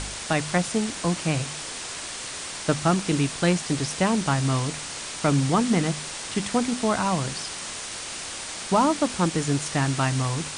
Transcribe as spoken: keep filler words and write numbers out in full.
by pressing OK. The pump can be placed into standby mode from one minute to twenty-four hours. While the pump is in standby mode,